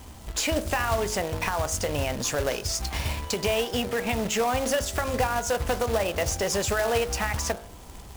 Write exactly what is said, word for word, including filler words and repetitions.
two thousand Palestinians released. Today, Ibrahim joins us from Gaza for the latest as Israeli attacks have